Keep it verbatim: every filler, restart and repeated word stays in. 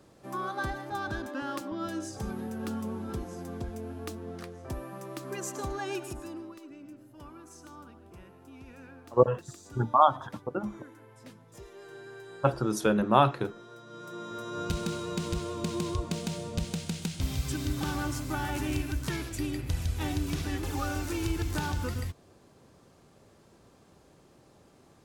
All I thought about was you. Crystal Lake's been waiting for us all to get here. Aber das ist eine Marke, oder? Ich dachte, das wäre eine Marke. Tomorrow's Friday the thirteenth, and you've been worried about the